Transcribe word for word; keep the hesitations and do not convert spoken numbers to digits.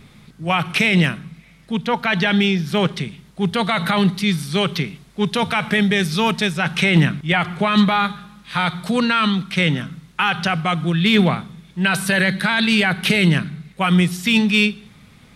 wa Kenya kutoka jamii zote, kutoka kaunti zote, kutoka pembe zote za Kenya, ya kwamba hakuna Mkenya atabaguliwa na serikali ya Kenya kwa misingi